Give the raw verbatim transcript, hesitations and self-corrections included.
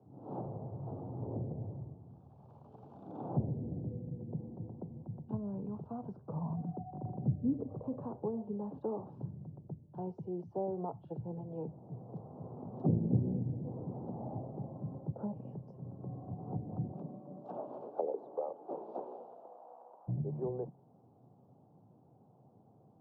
Henry, your father's gone. You could pick up where he left off. I see so much of him in you. Brilliant. Hello, Sprout. If you'll listen...